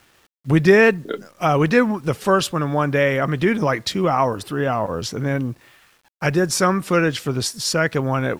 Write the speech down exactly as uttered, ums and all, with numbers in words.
We did. Uh, we did the first one in one day. I mean, dude, like two hours, three hours, and then I did some footage for the second one. It